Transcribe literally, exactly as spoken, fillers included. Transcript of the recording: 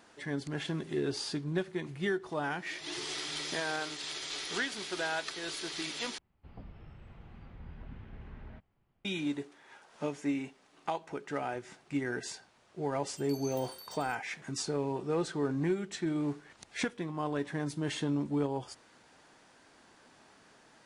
Transmission is significant gear clash, and the reason for that is that the speed of the output drive gears, or else they will clash. And so those who are new to shifting a Model A transmission will